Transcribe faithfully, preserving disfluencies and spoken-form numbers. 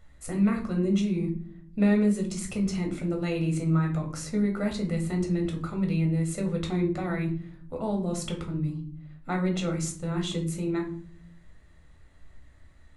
and Macklin the Jew. Murmurs of discontent from the ladies in my box, who regretted their sentimental comedy and their silver-toned Barry, were all lost upon me. I rejoiced that I should see Mac...